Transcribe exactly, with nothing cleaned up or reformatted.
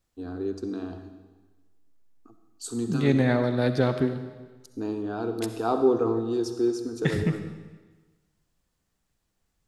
यार ये तो नया है। सुनीता ये नया विलियम्स। वाला है जहाँ पे। नहीं यार, मैं क्या बोल रहा हूँ, ये स्पेस में चला गया।